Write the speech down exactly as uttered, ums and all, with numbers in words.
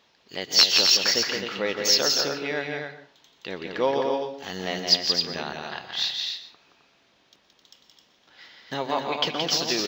Let's just click and create a circle here. There we go. And let's bring that out. Now what we can also do